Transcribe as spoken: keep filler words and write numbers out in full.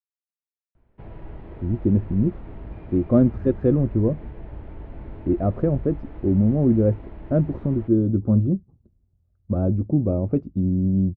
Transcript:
C'est huit et neuf minutes. C'est quand même très très long, tu vois. Et après, en fait, au moment où il lui reste un pour cent de, de points de vie, bah du coup, bah en fait, il